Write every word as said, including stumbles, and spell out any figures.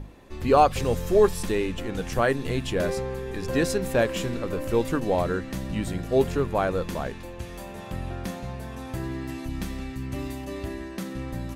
The optional fourth stage in the Trident H S is disinfection of the filtered water using ultraviolet light.